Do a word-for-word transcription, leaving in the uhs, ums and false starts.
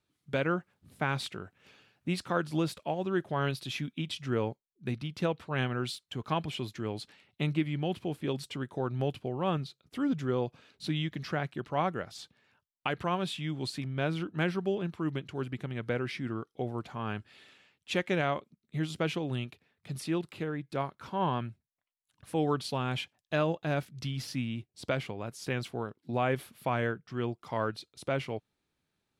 Better, faster. These cards list all the requirements to shoot each drill. They detail parameters to accomplish those drills and give you multiple fields to record multiple runs through the drill so you can track your progress. I promise you will see measure- measurable improvement towards becoming a better shooter over time. Check it out. Here's a special link, concealedcarry.com forward slash L F D C special. That stands for Live Fire Drill Cards Special.